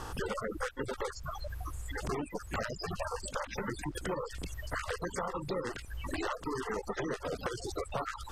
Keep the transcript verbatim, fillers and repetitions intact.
It's out of date. The operator of the vehicle places the